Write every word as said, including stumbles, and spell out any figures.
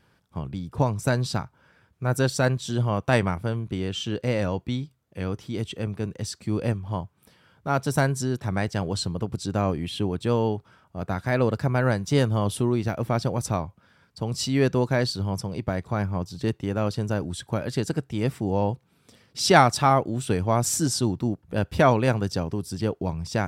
好，锂矿三傻。那这三支哈代码分别是 A L B、L T H M 跟 S Q M 哈。那这三支坦白讲我什么都不知道，于是我就呃打开了我的看盘软件哈，输入一下，发现我操，从七月多开始哈，从一百块哈直接跌到现在五十块，而且这个跌幅哦，下插无水花四十五度呃漂亮的角度直接往下